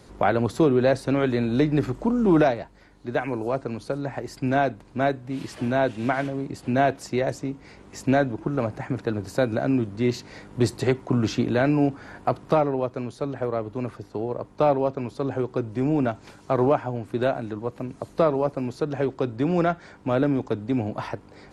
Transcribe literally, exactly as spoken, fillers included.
وعلى مستوى الولايات سنعلن لجنة في كل ولاية لدعم القوات المسلحة، إسناد مادي، إسناد معنوي، إسناد سياسي، إسناد بكل ما تحمل كلمة إسناد، لأنه الجيش بيستحق كل شيء، لأنه أبطال القوات المسلحة يرابطون في الثغور، أبطال القوات المسلحة يقدمون أرواحهم فداء للوطن، أبطال القوات المسلحة يقدمون ما لم يقدمه أحد